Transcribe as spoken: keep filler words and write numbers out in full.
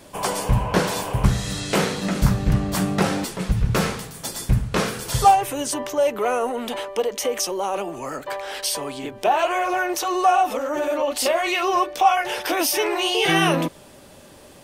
Life is a playground, but it takes a lot of work. So you better learn to love her, it'll tear you apart. 'Cause in the end